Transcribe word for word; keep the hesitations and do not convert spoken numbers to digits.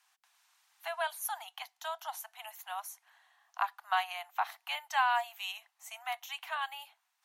Fe welson ni guto dros y penwythnos, ac mae e'n fachgen da i fi sy'n medru canu.